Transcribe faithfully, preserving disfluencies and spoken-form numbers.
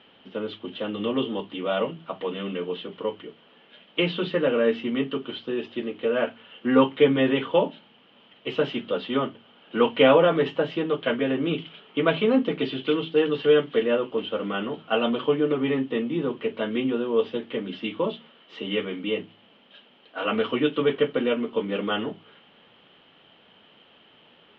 están escuchando, no los motivaron a poner un negocio propio. Eso es el agradecimiento que ustedes tienen que dar. Lo que me dejó esa situación, lo que ahora me está haciendo cambiar en mí. Imagínate que si ustedes, ustedes no se hubieran peleado con su hermano, a lo mejor yo no hubiera entendido que también yo debo hacer que mis hijos se lleven bien. A lo mejor yo tuve que pelearme con mi hermano